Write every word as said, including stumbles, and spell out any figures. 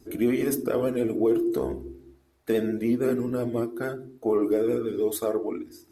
La criolla estaba en el huerto, tendida en una hamaca colgada de dos árboles.